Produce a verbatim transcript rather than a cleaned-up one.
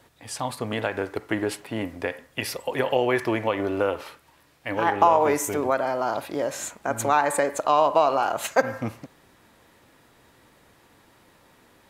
It sounds to me like the, the previous theme, that is, you're always doing what you love. And what I you love always do what I love, yes. That's mm-hmm. why I say it's all about love.